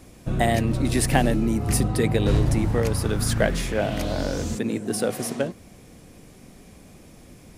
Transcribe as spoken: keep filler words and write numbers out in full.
And you just kind of need to dig a little deeper, sort of scratch uh, beneath the surface a bit.